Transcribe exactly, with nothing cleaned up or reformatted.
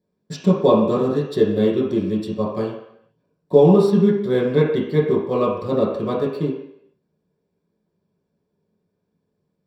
August ପନ୍ଦରରେ ଚେନ୍ନାଇରୁ ଦିଲ୍ଲୀ ଯିବା ପାଇଁ କୌଣସି ବି ଟ୍ରେନ୍‌ରେ ଟିକେଟ୍ ଉପଲବ୍ଧ ନଥିବା ଦେଖି